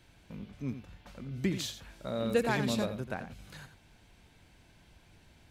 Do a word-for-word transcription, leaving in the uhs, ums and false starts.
більш, скажімо, детально.